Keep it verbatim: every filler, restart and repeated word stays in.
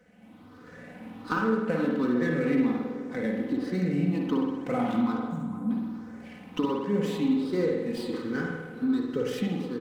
Άλλο ταλαιπωρημένο ρήμα, αγαπητοί φίλοι, είναι το πραγματικόν, το οποίο συγχαίρεται συχνά με το σύνθετο.